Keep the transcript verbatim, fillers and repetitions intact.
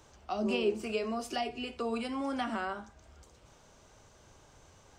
Okay, hmm. sige, most likely to. Yun muna ha.